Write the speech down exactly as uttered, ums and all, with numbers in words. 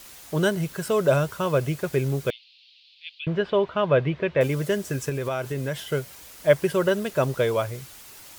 उन्हनि हिक सौ ॾह खां वधीक फ़िल्मूं कयूं, पंज सौ खां वधीक टेलीविज़न सिलसिलेवार जे नश्र एपिसोडनि में कमु कयो आहे।